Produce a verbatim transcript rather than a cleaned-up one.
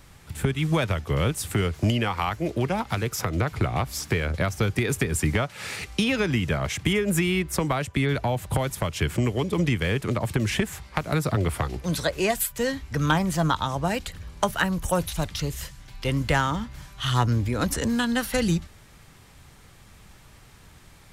für die Weather Girls, für Nina Hagen oder Alexander Klavs, der erste D S D S-Sieger. Ihre Lieder spielen sie zum Beispiel auf Kreuzfahrtschiffen rund um die Welt und auf dem Schiff hat alles angefangen. Unsere erste gemeinsame Arbeit auf einem Kreuzfahrtschiff, denn da haben wir uns ineinander verliebt.